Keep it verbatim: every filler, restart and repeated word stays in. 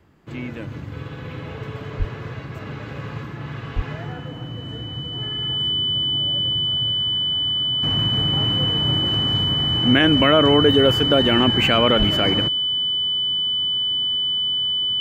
चीज़ है। मैन बड़ा रोड है जो सीधा जाना पेशावर वाली साइड।